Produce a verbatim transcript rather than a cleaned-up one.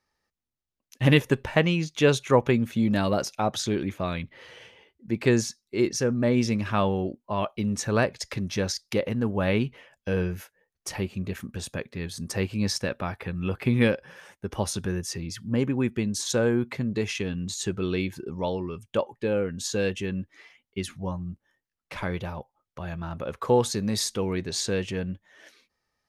And if the penny's just dropping for you now, that's absolutely fine. Because it's amazing how our intellect can just get in the way of taking different perspectives and taking a step back and looking at the possibilities. Maybe we've been so conditioned to believe that the role of doctor and surgeon is one carried out by a man. But of course, in this story, the surgeon